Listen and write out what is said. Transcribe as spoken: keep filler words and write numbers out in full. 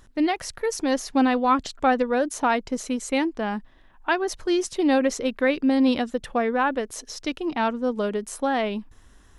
The next Christmas, when I walked by the roadside to see Santa, I was pleased to notice a great many of the toy rabbits sticking out of the loaded sleigh.